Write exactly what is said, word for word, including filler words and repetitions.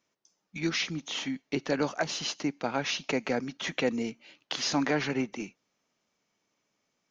Yoshimitsu est alors assisté par Ashikaga Mitsukane qui s'engage à l'aider.